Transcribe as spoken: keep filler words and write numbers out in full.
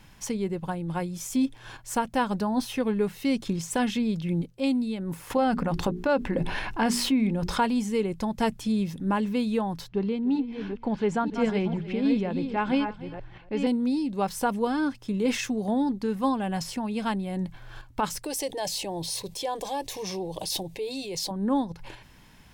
Seyed Ebrahim Raïssi s'attardant sur le fait qu'il s'agit d'une énième fois que notre peuple a su neutraliser les tentatives malveillantes de l'ennemi contre les intérêts du pays, a déclaré « Les ennemis doivent savoir qu'ils échoueront devant la nation iranienne parce que cette nation soutiendra toujours son pays et son ordre.